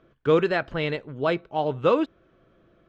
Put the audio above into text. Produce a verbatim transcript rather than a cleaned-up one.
go to that planet, wipe all those